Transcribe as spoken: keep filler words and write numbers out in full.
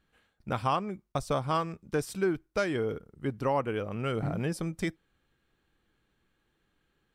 när han, alltså han, det slutar ju, vi drar det redan nu här, mm. ni som tittar